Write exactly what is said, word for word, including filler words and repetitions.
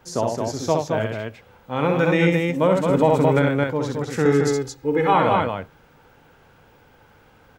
Soft, it's a soft edge, and underneath, most of the bottom lip, of course, it protrudes, will be highlight.